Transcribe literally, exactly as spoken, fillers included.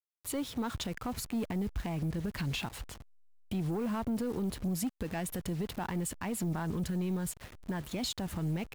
sich macht Tschaikowski eine prägende Bekanntschaft. Die wohlhabende und musikbegeisterte Witwe eines Eisenbahnunternehmers, Nadjeschda von Meck,